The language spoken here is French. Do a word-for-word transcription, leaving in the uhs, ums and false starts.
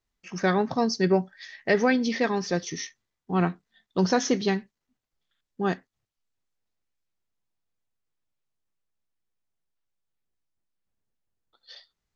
tout faire en France. Mais bon, elle voit une différence là-dessus. Voilà. Donc ça, c'est bien. Ouais.